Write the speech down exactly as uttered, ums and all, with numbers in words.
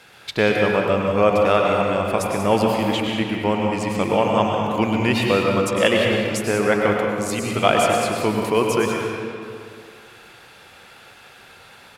stellt, wenn man dann hört, ja, die haben ja fast genauso viele Spiele gewonnen, wie sie verloren haben. Im Grunde nicht, weil wenn man es ehrlich nimmt, ist der Rekord siebenunddreißig zu fünfundvierzig.